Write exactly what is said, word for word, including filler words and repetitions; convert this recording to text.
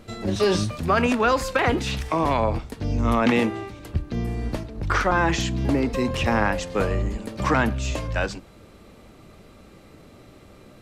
This is money well spent. Oh, no, I mean, Crash may take cash, but Crunch doesn't.